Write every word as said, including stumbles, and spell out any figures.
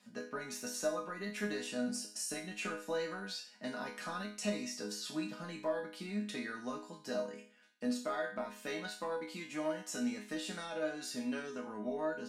that brings the celebrated traditions, signature flavors, and iconic taste of Sweet Honey Barbecue to your local deli. Inspired by famous barbecue joints and the aficionados who know the reward is